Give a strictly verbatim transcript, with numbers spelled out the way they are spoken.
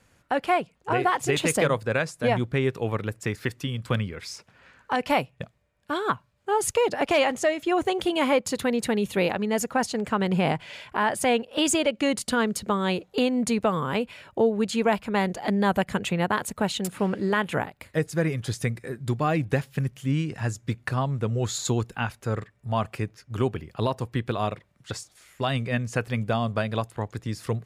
Okay. Oh, they, that's they interesting. They take care of the rest and yeah. you pay it over, let's say, fifteen, twenty years. Okay. Yeah. Ah. That's good. Okay, and so if you're thinking ahead to twenty twenty-three, I mean, there's a question coming here uh, saying, is it a good time to buy in Dubai, or would you recommend another country? Now, that's a question from Ladrek. It's very interesting. Dubai definitely has become the most sought after market globally. A lot of people are just flying in, settling down, buying a lot of properties from